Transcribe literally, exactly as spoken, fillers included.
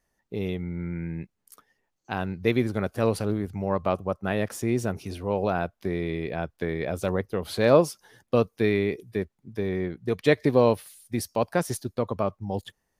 Um, and David is going to tell us a little bit more about what Nayax is and his role at the at the as director of sales. But the the the the objective of this podcast is to talk about multi